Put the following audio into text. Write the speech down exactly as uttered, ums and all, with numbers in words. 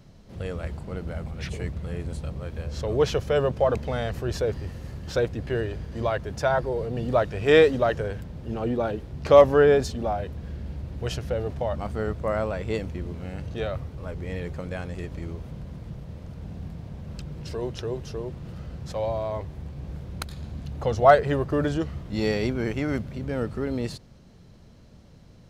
play like quarterback on the trick plays and stuff like that. So what's your favorite part of playing free safety? Safety period. You like to tackle, I mean, you like to hit, you like to, you know, you like coverage, you like, what's your favorite part? My favorite part, I like hitting people, man. Yeah. I like being able to come down and hit people. True, true, true. So, uh, Coach White, he recruited you? Yeah, he he he been recruiting me